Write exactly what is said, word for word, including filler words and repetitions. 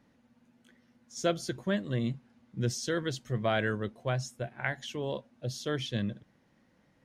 Subsequently, the service provider requests the actual assertion